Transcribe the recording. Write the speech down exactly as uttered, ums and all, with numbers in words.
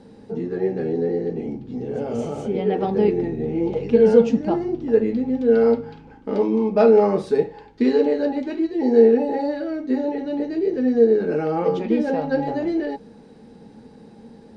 C'est un avant-deuil que, que les autres jouent pas. Balancer. C'est joli ça.